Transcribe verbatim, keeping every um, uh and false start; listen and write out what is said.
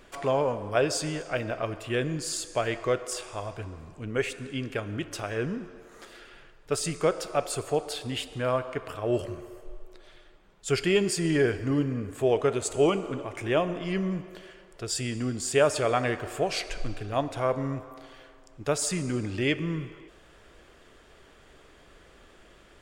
Klar, weil sie eine Audienz bei Gott haben und möchten ihn gern mitteilen, dass sie Gott ab sofort nicht mehr gebrauchen. So stehen sie nun vor Gottes Thron und erklären ihm, dass sie nun sehr, sehr lange geforscht und gelernt haben und dass sie nun leben